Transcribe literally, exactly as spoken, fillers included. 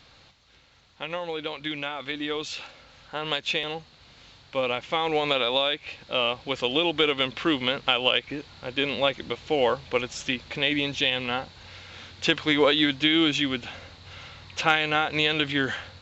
I normally don't do knot videos on my channel, but I found one that I like uh, with a little bit of improvement. I like it. I didn't like it before, but it's the Canadian jam knot. Typically what you would do is you would tie a knot in the end of your